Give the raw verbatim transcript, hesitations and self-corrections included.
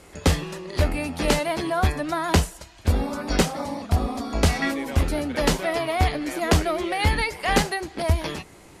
Lo que quieren los demás. Oh, oh, oh. Mucha interferencia no me deja entender.